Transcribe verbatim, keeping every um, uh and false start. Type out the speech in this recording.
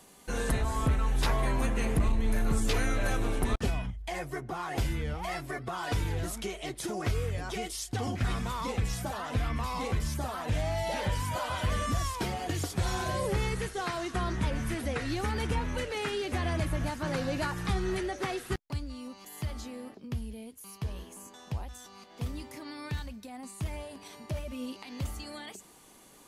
Everybody, everybody, let's get into it. Get stupid, get started, get started, get started. Let's get it started. Here's the story from A to Z. You wanna get with me? You gotta listen carefully. We got M in the place. When you said you needed space, what? Then you come around again and say, baby, I miss you when I